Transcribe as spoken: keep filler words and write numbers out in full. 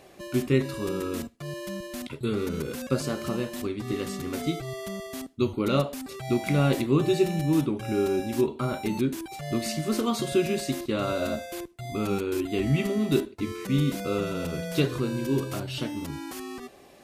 peut-être euh, euh, passer à travers pour éviter la cinématique. Donc voilà, donc là il va au deuxième niveau, donc le niveau un et deux. Donc ce qu'il faut savoir sur ce jeu, c'est qu'il y a euh, il y a huit mondes et puis euh, quatre niveaux à chaque monde.